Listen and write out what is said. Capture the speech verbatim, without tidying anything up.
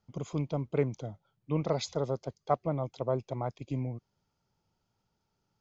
una profunda empremta d'un rastre detectable en el treball temàtic i